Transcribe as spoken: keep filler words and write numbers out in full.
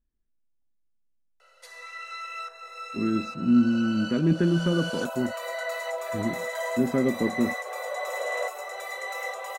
Pues mm, realmente lo he usado poco. Ujú, lo he usado poco.